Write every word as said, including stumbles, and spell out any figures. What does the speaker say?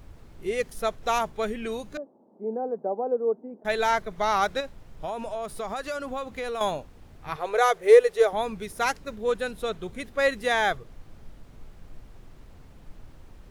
एक सप्ताह पहिलुक कीनल डबल रोटी खयलाक बाद हम असहज अनुभव केलहुँ आ हमरा भेल जे हम विषाक्त भोजनसँ दुखित पड़ि जायब।